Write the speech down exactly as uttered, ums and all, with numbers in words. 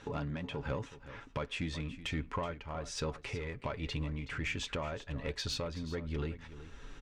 and mental health by choosing to prioritize self-care by eating a nutritious diet and exercising regularly.